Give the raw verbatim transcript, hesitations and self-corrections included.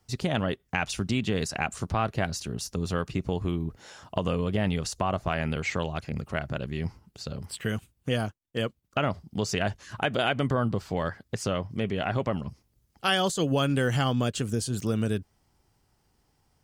You can, right? Apps for D Js, apps for podcasters. Those are people who, although, again, you have Spotify and they're Sherlocking the crap out of you. So it's true. Yeah. Yep. I don't know. We'll see. I, I, I've been burned before, so maybe I hope I'm wrong. I also wonder how much of this is limited